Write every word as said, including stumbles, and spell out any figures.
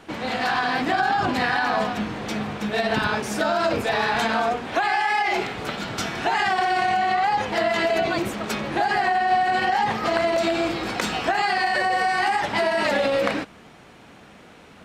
And I know now that I'm so down. Hey! Hey! Hey! Hey! Hey! Hey!